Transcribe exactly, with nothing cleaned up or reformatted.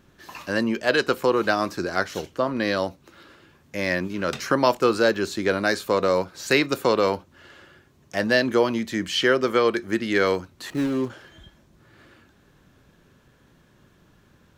And then you edit the photo down to the actual thumbnail and, you know, trim off those edges so you get a nice photo, save the photo, and then go on YouTube, share the video to